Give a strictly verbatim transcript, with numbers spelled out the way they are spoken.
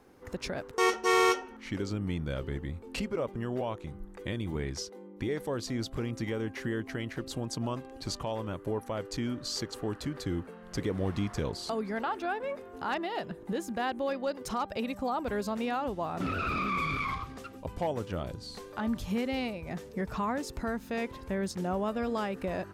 the trip. She doesn't mean that, baby. Keep it up and you're walking. Anyways, the A F R C is putting together Trier train trips once a month. Just call them at four five two, six four two two to get more details. Oh, you're not driving? I'm in. This bad boy wouldn't top eighty kilometers on the Autobahn. Apologize. I'm kidding. Your car's perfect. There's no other like it.